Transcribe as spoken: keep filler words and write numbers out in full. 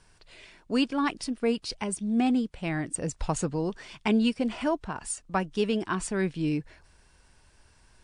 We'd like to reach as many parents as possible, and you can help us by giving us a review.